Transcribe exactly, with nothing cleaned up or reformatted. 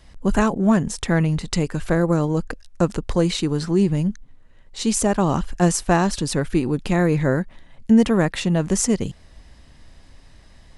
Without once turning to take a farewell look of the place she was leaving, she set off, as fast as her feet would carry her, in the direction of the city.